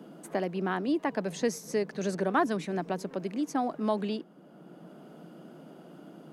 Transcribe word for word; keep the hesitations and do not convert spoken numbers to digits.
z telebimami, tak aby wszyscy, którzy zgromadzą się na placu pod Iglicą, mogli